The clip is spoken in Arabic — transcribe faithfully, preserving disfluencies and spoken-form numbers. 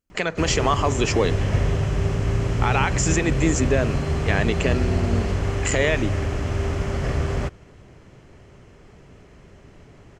كانت ماشيه معاه حظ شويه، على عكس زين الدين زيدان يعني كان خيالي.